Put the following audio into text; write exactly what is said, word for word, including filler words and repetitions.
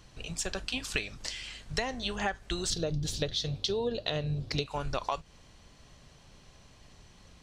insert a keyframe. Then you have to select the selection tool and click on the object